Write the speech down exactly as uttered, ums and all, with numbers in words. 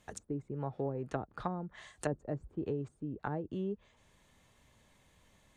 at stacie mahoy dot com. That's S T A C I E